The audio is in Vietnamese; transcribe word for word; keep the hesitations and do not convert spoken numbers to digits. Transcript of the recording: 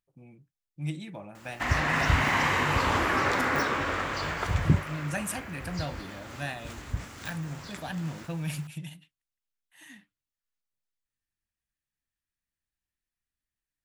ừ, nghĩ bảo là về xem là có một danh sách để trong đầu để về ăn một cái có ăn nổi không ấy.